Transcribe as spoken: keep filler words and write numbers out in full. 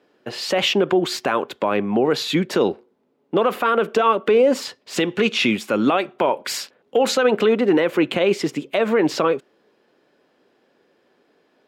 A sessionable stout by Morasutel. Not a fan of dark beers? Simply choose the light box. Also included in every case is the ever insightful